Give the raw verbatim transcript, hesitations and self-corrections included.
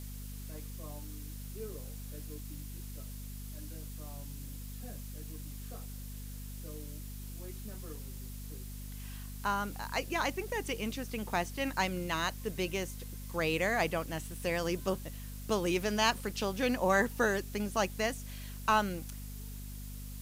Like from zero, that will be distance, and then from ten, that will be trust. So which number will you choose? Um, I, yeah, I think that's an interesting question. I'm not the biggest grader. I don't necessarily be- believe in that for children or for things like this. Um,